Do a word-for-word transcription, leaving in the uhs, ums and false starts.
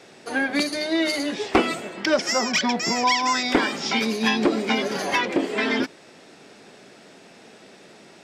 Ne vidiš da sam duplo jači.